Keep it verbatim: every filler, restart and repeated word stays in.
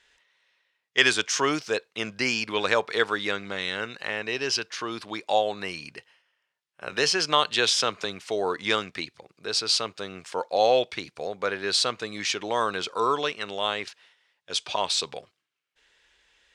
It is a truth that indeed will help every young man, and it is a truth we all need. Uh, this is not just something for young people. This is something for all people, but it is something you should learn as early in life as possible.